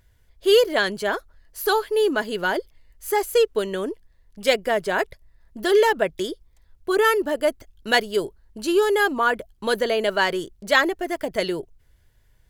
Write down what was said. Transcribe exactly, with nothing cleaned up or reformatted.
Here Ranjha, Sohni Mahiwal, Sassi Punnun, Jagga Jat, Dulla Bhatti, Pooran Bhagat మరియు జియోనా mod మొదలైన వారి జానపద కథలు.